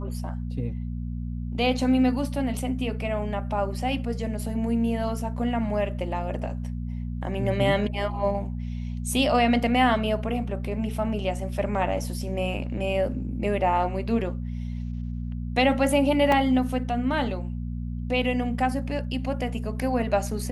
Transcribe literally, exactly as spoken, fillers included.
pausa. Sí. De hecho, a mí me gustó en el sentido que era una pausa y pues yo no soy muy miedosa con la muerte, la verdad. A mí no me da Ujú. miedo. Sí, obviamente me daba miedo, por ejemplo, que mi familia se enfermara, eso sí me, me, me hubiera dado muy duro. Pero pues en general no fue tan malo. Pero en un caso hipo- hipotético que vuelva a suceder,